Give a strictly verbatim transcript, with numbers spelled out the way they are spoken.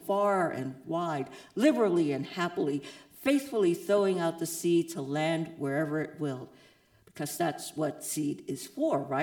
far and wide, liberally and happily, faithfully throwing out the seed to land wherever it will, because that's what seed is for, right?